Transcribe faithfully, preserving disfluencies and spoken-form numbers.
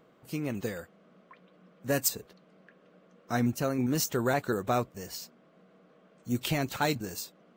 walking in there. That's it. I'm telling Mister Racker about this. You can't hide this.